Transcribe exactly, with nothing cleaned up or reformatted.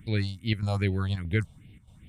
even though they were, you know, good